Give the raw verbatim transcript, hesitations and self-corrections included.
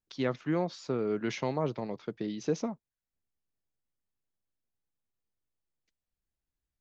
qui influence euh, le chômage dans notre pays, c'est ça?